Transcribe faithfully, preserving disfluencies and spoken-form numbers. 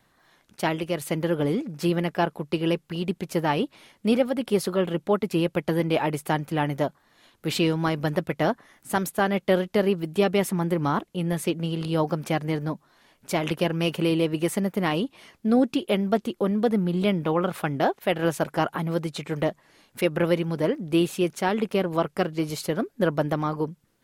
Child care സെന്ററുകളിൽ ജീവനക്കാർ കുട്ടികളെ പീഡിപ്പിച്ചതായി നിരവധി കേസുകൾ റിപ്പോർട്ട് ചെയ്യപ്പെട്ടതിന്റെ അടിസ്ഥാനത്തിലാണിത്. വിഷയവുമായി ബന്ധപ്പെട്ട് സംസ്ഥാന ടെറിട്ടറി വിദ്യാഭ്യാസ മന്ത്രിമാർ ഇന്ന് സിഡ്നിയിൽ യോഗം ചേർന്നിരുന്നു. ചൈൽഡ് കെയർ മേഖലയിലെ വികസനത്തിനായി നൂറ്റി എൺപത്തി ഒൻപത് മില്യൺ ഡോളർ ഫണ്ട് ഫെഡറൽ സർക്കാർ അനുവദിച്ചിട്ടുണ്ട്. ഫെബ്രുവരി മുതൽ ദേശീയ ചൈൽഡ് കെയർ വർക്കർ രജിസ്റ്ററും നിർബന്ധമാകും.